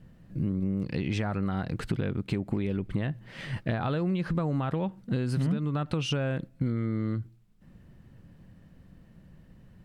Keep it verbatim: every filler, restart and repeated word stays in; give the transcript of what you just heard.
ziarna, które kiełkuje lub nie. Ale u mnie chyba umarło ze względu hmm. na to, że